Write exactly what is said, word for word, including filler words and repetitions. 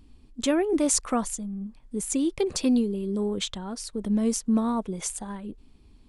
During this crossing, the sea continually launched us with the most marvellous sight.